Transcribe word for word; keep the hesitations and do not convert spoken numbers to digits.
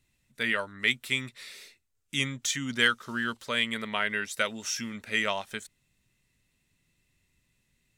they are making into their career playing in the minors that will soon pay off if